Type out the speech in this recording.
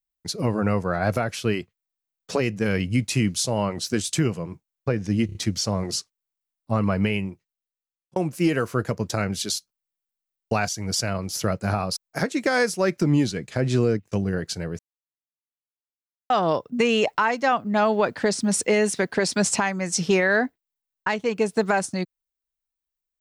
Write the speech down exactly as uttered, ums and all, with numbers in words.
over and over. I've actually played the YouTube songs. There's two of them. Played the YouTube songs on my main home theater for a couple of times, just blasting the sounds throughout the house. How'd you guys like the music? How'd you like the lyrics and everything? Oh, the I don't know what Christmas is, but Christmas time is here, I think is the best new.